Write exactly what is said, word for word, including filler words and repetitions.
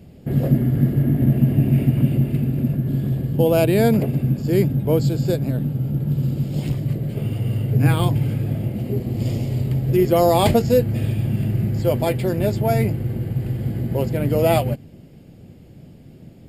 Pull that in. See, boat's just sitting here. Now, these are opposite. So if I turn this way, boat's going to go that way.